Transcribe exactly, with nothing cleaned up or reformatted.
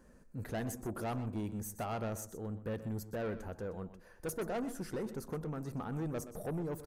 ein kleines Programm gegen Stardust und Bad News Barrett hatte. Und das war gar nicht so schlecht, das konnte man sich mal ansehen, was Promi auf